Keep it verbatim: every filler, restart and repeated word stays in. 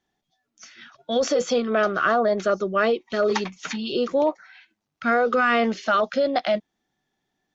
Also seen around the islands are the white-bellied sea eagle, peregrine falcon and